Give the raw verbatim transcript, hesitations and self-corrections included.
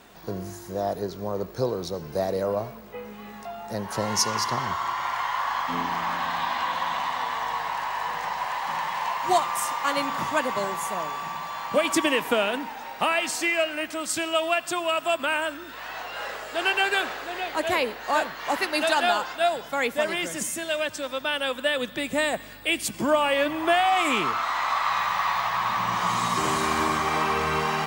That is one of the pillars of that era and transcends time. What an incredible song. Wait a minute, Fern. I see a little silhouette of a man. No, no, no, no, no, no. Okay, no, I, I think we've no, done no, that. No, no. Very funny. There is Chris. a silhouette of a man over there with big hair. It's Brian May.